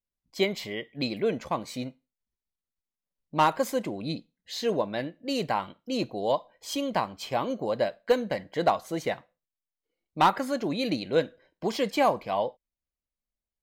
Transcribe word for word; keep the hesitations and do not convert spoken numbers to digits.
坚持理论创新。马克思主义是我们立党立国兴党强国的根本指导思想。马克思主义理论不是教条，